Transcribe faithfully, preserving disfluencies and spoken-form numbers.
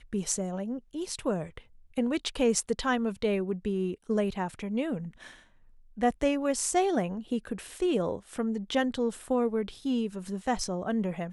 be sailing eastward, in which case the time of day would be late afternoon. That they were sailing he could feel from the gentle forward heave of the vessel under him.